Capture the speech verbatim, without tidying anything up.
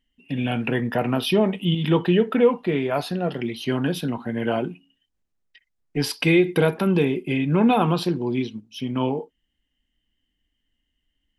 en la reencarnación. Y lo que yo creo que hacen las religiones en lo general es que tratan de, eh, no nada más el budismo, sino